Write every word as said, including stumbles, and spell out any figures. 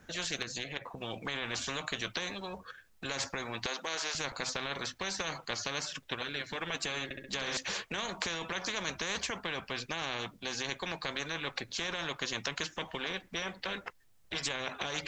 Yo sí les dije como, miren, esto es lo que yo tengo, las preguntas bases, acá está la respuesta, acá está la estructura del informe, ya, ya es, no, quedó prácticamente hecho, pero pues nada, les dije como cambien lo que quieran, lo que sientan que es para pulir, bien, tal, y ya ahí